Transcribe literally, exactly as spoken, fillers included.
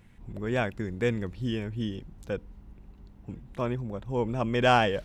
ผมก็อยากตื่นเต้นกับพี่นะพี่แต่ผมตอนนี้ผมขอโทษผมทำไม่ได้อะ